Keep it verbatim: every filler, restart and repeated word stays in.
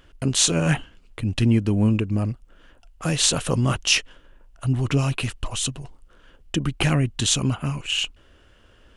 "And, sir," continued the wounded man, "I suffer much, and would like, if possible, to be carried to some house."